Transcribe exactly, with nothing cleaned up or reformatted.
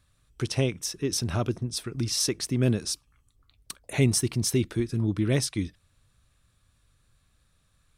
protect its inhabitants for at least sixty minutes. Hence, they can stay put and will be rescued.